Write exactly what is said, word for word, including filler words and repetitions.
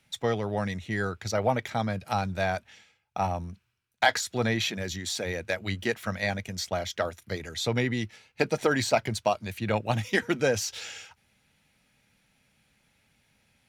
spoiler warning here, because I want to comment on that um, explanation, as you say it, that we get from Anakin slash Darth Vader. So maybe hit the thirty seconds button if you don't want to hear this.